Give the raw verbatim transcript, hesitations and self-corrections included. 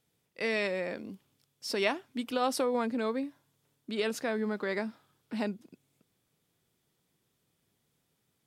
Øh, så ja, vi glæder os over Obi-Wan Kenobi. Vi elsker Ewan McGregor. Han